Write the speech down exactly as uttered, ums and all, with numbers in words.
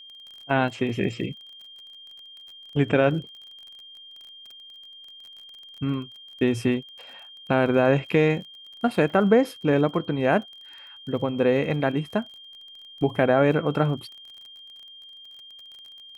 Ah, sí, sí, sí. Literal. Mm, sí, sí. La verdad es que, no sé, tal vez le dé la oportunidad, lo pondré en la lista, buscaré a ver otras opciones.